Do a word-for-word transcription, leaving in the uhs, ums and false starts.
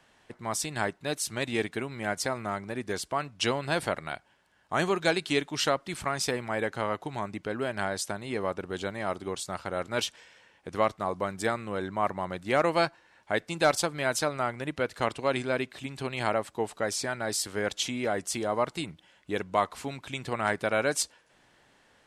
Այդ մասին հայտնեց մեր երկրում Միացյալ Նահանգների դեսպան Ջոն Հեֆերնը։ Այն, որ գալիք երկուշաբթի Ֆրանսիայի մայրաքաղաքում հանդիպելու են Հայաստանի եւ Ադրբեջանի արտգործնախարարներ Էդվարդ Նալբանդյանն ու Էլմար Մամեդյարովը, հայտնի դարձավ Միացյալ Նահանգների պետքարտուղար Հիլարի Քլինթոնի հարավկովկասյան այս վերջի այցի ավարտին, երբ Բաքվում Քլինթոնը հայտարարեց.